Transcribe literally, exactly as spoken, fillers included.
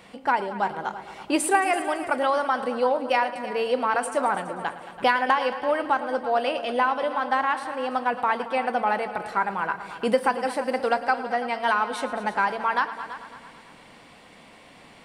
ഇക്കാര്യം പറഞ്ഞത്. ഇസ്രായേൽ മുൻ പ്രതിരോധ മന്ത്രി യോവ് ഗാലന്റിനെതിരെയും അറസ്റ്റ് വാറന്റുണ്ട്. കാനഡ എപ്പോഴും പറഞ്ഞതുപോലെ എല്ലാവരും അന്താരാഷ്ട്ര നിയമങ്ങൾ പാലിക്കേണ്ടത് വളരെ പ്രധാനമാണ്. ഇത് സംഘർഷത്തിന്റെ തുടക്കം മുതൽ ഞങ്ങൾ ആവശ്യപ്പെടുന്ന കാര്യമാണ്.